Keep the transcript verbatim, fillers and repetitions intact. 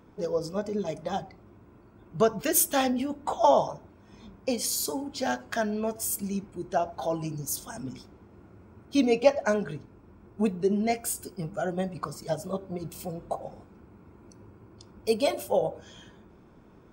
There was nothing like that. But this time you call. A soldier cannot sleep without calling his family. He may get angry with the next environment because he has not made phone call. Again, for